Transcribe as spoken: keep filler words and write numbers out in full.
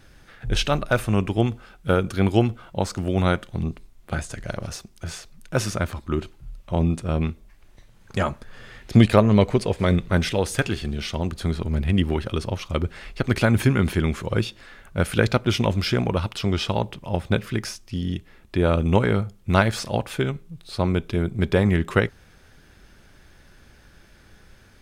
Es stand einfach nur drum, äh, drin rum aus Gewohnheit und weiß der Geil was. Es, es ist einfach blöd. Und ähm, ja, jetzt muss ich gerade noch mal kurz auf mein, mein schlaues Zettelchen hier schauen, beziehungsweise auf mein Handy, wo ich alles aufschreibe. Ich habe eine kleine Filmempfehlung für euch. Äh, vielleicht habt ihr schon auf dem Schirm oder habt schon geschaut auf Netflix die, der neue Knives Out Film zusammen mit, dem, mit Daniel Craig.